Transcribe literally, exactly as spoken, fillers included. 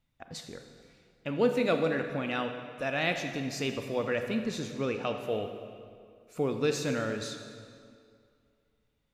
atmosphere. And one thing I wanted to point out that I actually didn't say before, but I think this is really helpful for listeners